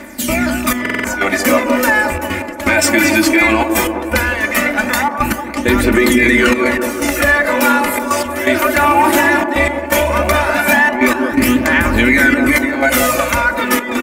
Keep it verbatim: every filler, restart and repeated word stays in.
what he's got. Baskets just going off. Heaps of big daddy going. Here we go.